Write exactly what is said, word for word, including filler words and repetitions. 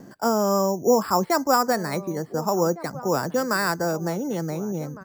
呃，我好像不知道在哪一集的时候我有讲过啦，就是玛雅的每一年每一年